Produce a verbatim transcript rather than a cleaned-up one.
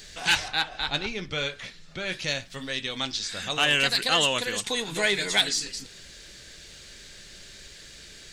And Ian Burke, Burke from Radio Manchester. Hello, Hi, can, every, can hello I, everyone. Can I just pull you up very, very